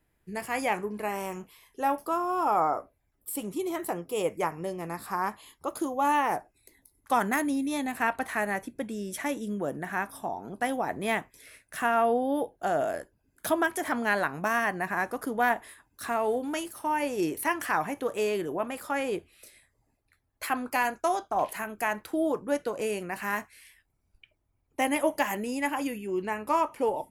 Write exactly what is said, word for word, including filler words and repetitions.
นะคะอย่างรุนแรงแล้วก็สิ่งที่ดิฉันสังเกตอย่างหนึ่งอะนะคะก็คือว่าก่อนหน้านี้เนี่ยนะคะประธานาธิบดีไช่อิงเหวินนะคะของไต้หวันเนี่ยเขาเอ่อเขามักจะทำงานหลังบ้านนะคะก็คือว่าเขาไม่ค่อยสร้างข่าวให้ตัวเองหรือว่าไม่ค่อยทำการโต้ตอบทางการทูตด้วยตัวเองนะคะแต่ในโอกาสนี้นะคะอยู่ๆนางก็โผล่ออก